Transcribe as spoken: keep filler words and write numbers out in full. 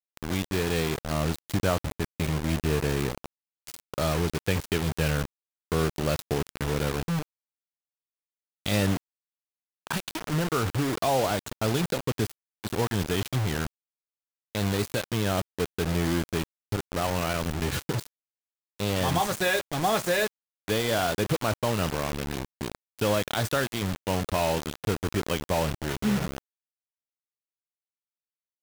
we did a, uh, it was twenty fifteen, we did a, uh, was a Thanksgiving dinner for the Les Force or whatever. And I can't remember who, oh, I, I linked up with this, this organization here, and they set me up with the news. They put Raul and I on the news. And my mama said, my mama said. They, uh, they put my phone number on the news. So, like, I started getting phone calls for people, like, volunteers.